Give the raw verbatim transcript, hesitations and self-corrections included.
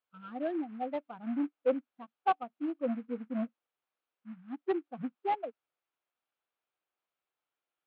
ആരോ ഞങ്ങളുടെ പറമ്പിൽ ഒരു ചത്ത പട്ടിയെ കൊണ്ടിട്ടിരിക്കുന്നു. നാറ്റം സഹിക്കാൻ വയ്യ.